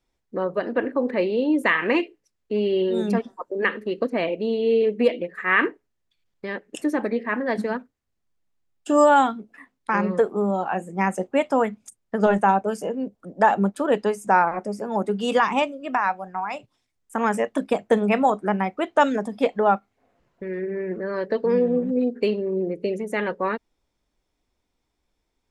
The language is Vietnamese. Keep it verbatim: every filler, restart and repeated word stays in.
mà vẫn vẫn không thấy giảm ấy, thì Ừ. trong trường hợp nặng thì có thể đi viện để khám. Nhá. Trước giờ bà đi khám bao giờ chưa? Chưa, toàn Ừ. tự ở nhà giải quyết thôi. Được rồi, giờ tôi sẽ đợi một chút để tôi giờ tôi sẽ ngồi tôi ghi lại hết những cái bà vừa nói, xong rồi sẽ thực hiện từng cái một, lần này quyết tâm là thực hiện được. Ừ. Rồi tôi cũng Ừ. tìm tìm xem xem là có